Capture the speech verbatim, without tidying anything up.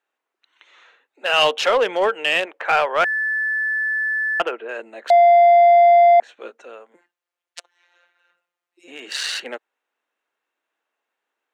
Now, Charlie Morton and Kyle Wright to head next, but um, yeesh, you know.